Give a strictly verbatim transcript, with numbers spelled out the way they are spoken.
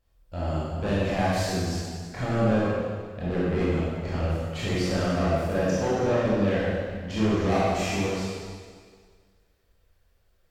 uh, Ben Caxton's condo, and they're being kind of chased down by the feds. Open up in there, Jill dropped the shorts.